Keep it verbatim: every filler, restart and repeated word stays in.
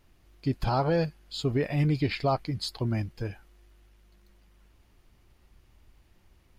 Gitarre sowie einige Schlaginstrumente.